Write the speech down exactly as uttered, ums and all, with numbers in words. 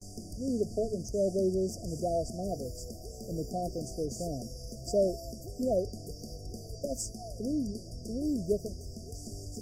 three the Portland Trailblazers and the Dallas Mavericks in the conference first round. So, you know, that's three three different